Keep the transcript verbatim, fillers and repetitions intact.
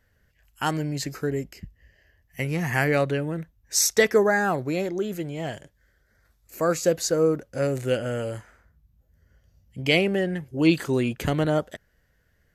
I'm the Music Critic. And yeah, how y'all doing? Stick around. We ain't leaving yet. First episode of the uh, Gaming Weekly coming up.